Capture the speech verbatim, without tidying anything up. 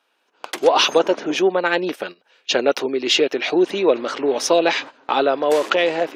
وأحبطت هجوما عنيفا شنته ميليشيات الحوثي والمخلوع صالح على مواقعها في